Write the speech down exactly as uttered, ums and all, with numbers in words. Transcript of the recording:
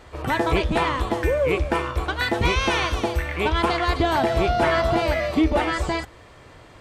Buat panitia, pengantin, pengantin wadon, pengantin, pengantin.